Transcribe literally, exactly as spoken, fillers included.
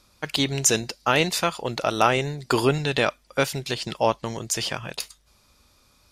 Ausschlaggebend sind einfach und allein Gründe der öffentlichen Ordnung und Sicherheit.